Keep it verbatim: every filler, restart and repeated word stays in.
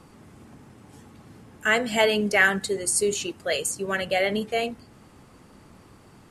I'm heading down to the sushi place. You want to get anything?